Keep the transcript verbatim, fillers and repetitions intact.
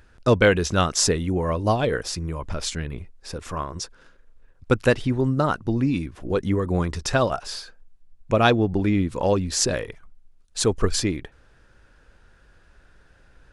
"Albert does not say you are a liar, Signor Pastrini," said Franz, "but that he will not believe what you are going to tell us. But I will believe all you say, so proceed."